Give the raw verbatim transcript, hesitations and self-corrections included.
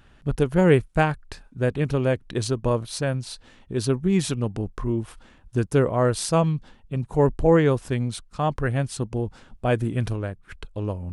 But the very fact that intellect is above sense is a reasonable proof that there are some incorporeal things comprehensible by the intellect alone.